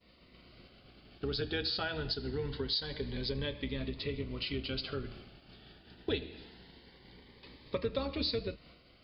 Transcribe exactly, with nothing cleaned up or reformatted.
There was a dead silence in the room for a second as Annette began to take in what she had just heard. Wait, but the doctor said that